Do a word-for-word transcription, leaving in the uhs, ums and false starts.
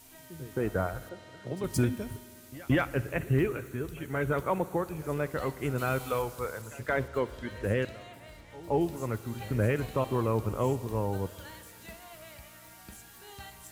Twee dagen. honderdtwintig? Dus, ja, het is echt heel erg veel. Dus je, maar het zijn ook allemaal kort, dus je kan lekker ook in en uitlopen. En als je kijkt, kun je de hele overal naartoe. Dus je kunt de hele stad doorlopen en overal wat